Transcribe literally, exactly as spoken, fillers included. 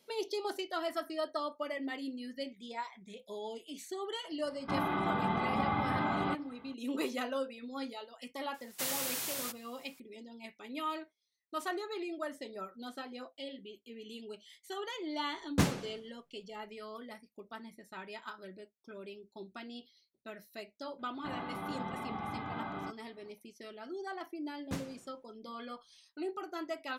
Mis chismositos, eso ha sido todo por el Mari News del día de hoy. Y sobre lo de Jefferson Estrella, pues él es muy bilingüe, ya lo vimos, ya lo, esta es la tercera vez que lo veo escribiendo en español. No salió bilingüe el señor, no salió el bilingüe. Sobre la modelo que ya dio las disculpas necesarias a Velvet Clothing Company, perfecto. Vamos a darle siempre, siempre, siempre a las personas el beneficio de la duda. A la final no lo hizo con dolo. Lo importante es que